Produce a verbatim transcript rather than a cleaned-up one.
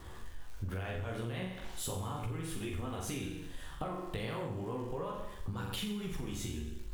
ড্ৰাইভাৰজনে ছমাহ ধৰি চুলি ধোৱা নাছিল আৰু তেওঁৰ মূৰৰ ওপৰত মাখি উৰি ফুৰিছিল।